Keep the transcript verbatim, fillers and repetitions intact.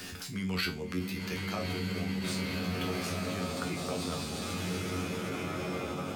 Mi možemo biti itekako ponosni na to što pripadamo.